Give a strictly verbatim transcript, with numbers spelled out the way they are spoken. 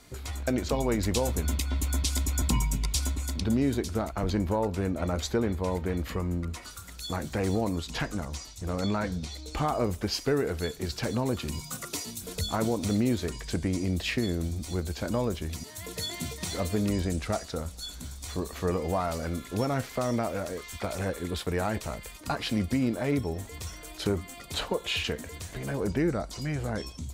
And it's always evolving. The music that I was involved in, and I'm still involved in from like day one, was techno, you know, and like part of the spirit of it is technology. I want the music to be in tune with the technology. I've been using Traktor for, for a little while, and when I found out that it, that it was for the iPad, actually being able to touch it, being able to do that, to me is like,